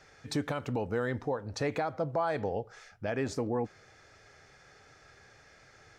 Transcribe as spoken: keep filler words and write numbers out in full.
Too comfortable, very important. Take out the Bible, that is the world.